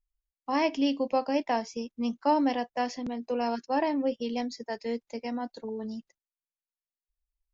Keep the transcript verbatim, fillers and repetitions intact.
Aeg liigub aga edasi ning kaamerate asemel tulevad varem või hiljem seda tööd tegema droonid.